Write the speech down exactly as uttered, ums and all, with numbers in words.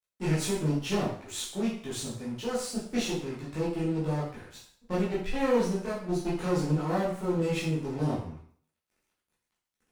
It had certainly jumped or squeaked or something just sufficiently to take in the doctors, but it appears that that was because of an odd formation of the lung.